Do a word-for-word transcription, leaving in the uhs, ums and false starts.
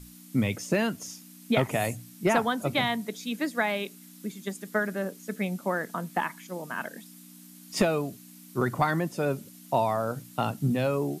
Makes sense. Yes. Okay. Yeah. So once okay. again, the chief is right. We should just defer to the Supreme Court on factual matters. So the requirements of are uh, no